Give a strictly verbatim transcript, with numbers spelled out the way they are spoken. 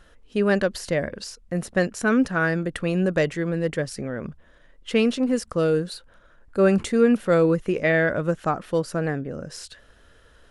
He went upstairs and spent some time between the bedroom and the dressing room, changing his clothes, going to and fro with the air of a thoughtful somnambulist.